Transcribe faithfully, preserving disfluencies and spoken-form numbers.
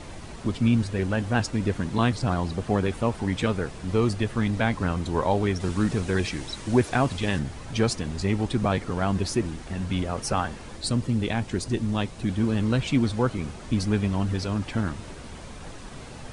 Which means they led vastly different lifestyles before they fell for each other. Those differing backgrounds were always the root of their issues. Without Jen, Justin is able to bike around the city and be outside, something the actress didn't like to do unless she was working. He's living on his own terms.